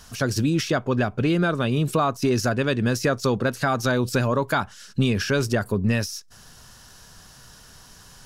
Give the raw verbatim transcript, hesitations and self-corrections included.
však zvýšia podľa priemernej inflácie za deväť mesiacov predchádzajúceho roka, nie šesť ako dnes.